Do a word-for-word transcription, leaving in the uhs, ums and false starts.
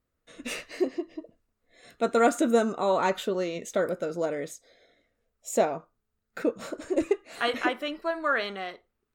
But the rest of them all actually start with those letters. So, cool. I, I think when we're in it,